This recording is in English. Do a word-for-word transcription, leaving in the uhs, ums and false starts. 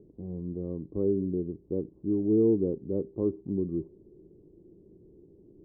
and uh, praying that if that's your will, that that person would receive